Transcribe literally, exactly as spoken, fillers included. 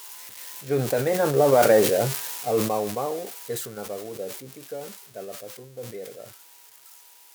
Juntament amb la barreja, el mau-mau és una beguda típica de la Patum de Berga.